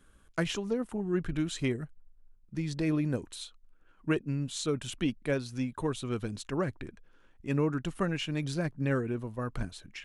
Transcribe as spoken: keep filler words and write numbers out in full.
I shall therefore reproduce here these daily notes, written, so to speak, as the course of events directed, in order to furnish an exact narrative of our passage.